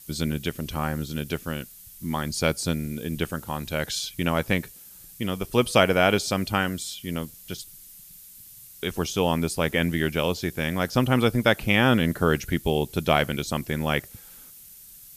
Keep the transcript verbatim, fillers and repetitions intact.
was in a different times and a different mindsets and in different contexts. You know, I think, you know, the flip side of that is sometimes, you know, just if we're still on this like envy or jealousy thing, like sometimes I think that can encourage people to dive into something like,